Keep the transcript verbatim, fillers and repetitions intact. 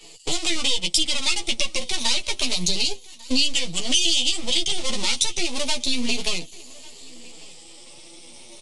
உங்களுடைய வெற்றிகரமான திட்டத்திற்கு வாழ்த்துக்கள் அஞ்சலி. நீங்கள் உண்மையிலேயே உலகில் ஒரு மாற்றத்தை உருவாக்கியுள்ளீர்கள்.